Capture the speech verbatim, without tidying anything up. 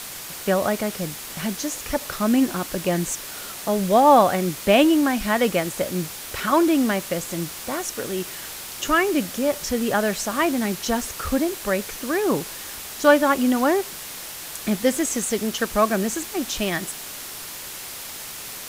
felt like I could had just kept coming up against a wall and banging my head against it and pounding my fist and desperately trying to get to the other side, and I just couldn't break through. So I thought, you know what? If this is his signature program, this is my chance.